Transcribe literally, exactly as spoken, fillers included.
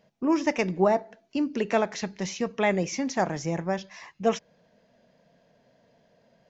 L'ús d'aquest web implica l'acceptació plena i sense reserves dels